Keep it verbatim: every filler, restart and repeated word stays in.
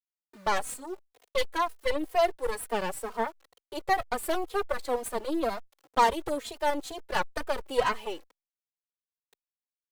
बासू एका फिल्मफेअर पुरस्कारासह इतर असंख्य प्रशंसनीय पारितोषिकांची प्राप्तकर्ती आहे.